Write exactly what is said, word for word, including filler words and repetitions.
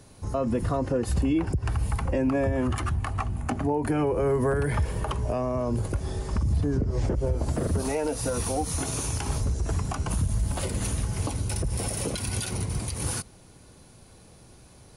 of the compost tea, and then we'll go over um, to the banana circle.